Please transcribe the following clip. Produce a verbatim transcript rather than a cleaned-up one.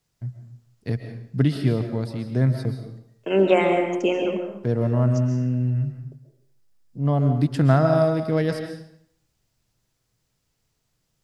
eh, brígido el juego, así, denso. Ya entiendo. Pero no han, no han dicho nada de que vaya a ser.